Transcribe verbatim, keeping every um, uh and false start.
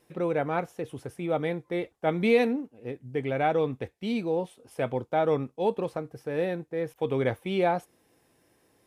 programarse sucesivamente. También eh, declararon testigos, se aportaron otros antecedentes, fotografías.